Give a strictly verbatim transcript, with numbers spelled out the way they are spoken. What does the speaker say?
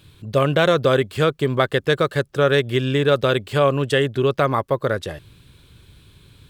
ଦଣ୍ଡାର ଦୈର୍ଘ୍ୟ କିମ୍ବା କେତେକ କ୍ଷେତ୍ରରେ ଗିଲ୍ଲିର ଦୈର୍ଘ୍ୟ ଅନୁଯାୟୀ ଦୂରତା ମାପ କରାଯାଏ ।